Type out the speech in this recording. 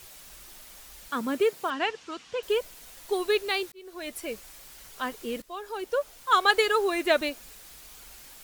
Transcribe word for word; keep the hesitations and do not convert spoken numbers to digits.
আমাদের পাড়ার প্রত্যেকের কোভিড নাইন্টিন হয়েছে, আর এরপর হয়তো আমাদেরও হয়ে যাবে।